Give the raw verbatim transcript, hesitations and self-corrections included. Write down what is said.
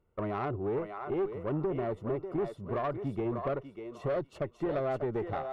درمیان ہوئے ایک ون ڈے میچ میں کرس براڈ کی گیند پر چھ چھکے لگاتے دیکھا۔